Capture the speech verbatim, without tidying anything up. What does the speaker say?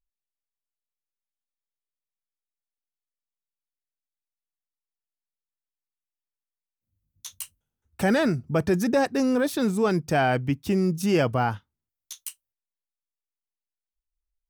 Canan ba ta ji daɗin rashin zuwanta bikin jiya ba.